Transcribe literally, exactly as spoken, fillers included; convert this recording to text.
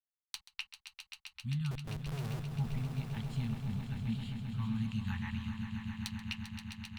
Milion pitu kupiu gi achiel kuom abich romre gi gana ariyo.